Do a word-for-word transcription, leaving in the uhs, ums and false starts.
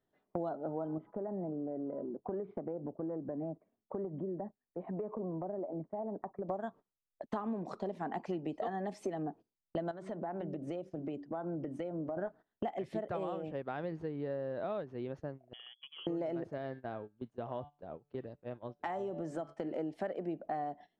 هو هو المشكلة إن ال ال ال كل الشباب وكل البنات، كل الجيل ده بيحب ياكل من برّه، لإن فعلًا أكل برّه طعمه مختلف عن أكل البيت. بالضبط. أنا نفسي لمّا لمّا مثلًا باعمل بيتزاية في البيت وباعمل بيتزاية من برّه، لأ أكيد الفرق طبعًا مش هيبقى عامل زي آه، زي مثلًا ال ال مثلًا أو بيتزا هات أو كده، فاهم قصدي؟ أيوه بالضبط، ال الفرق بيبقى